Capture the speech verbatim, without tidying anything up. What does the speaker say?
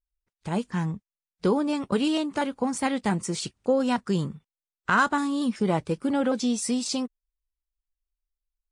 退官。同年オリエンタルコンサルタンツ執行役員。アーバンインフラテクノロジー推進